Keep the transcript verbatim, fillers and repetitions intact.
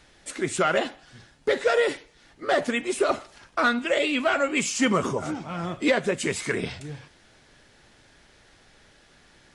Scrisoarea pe care mi-a trimis-o Andrei Ivanovici Șimăhov. Iată ce scrie.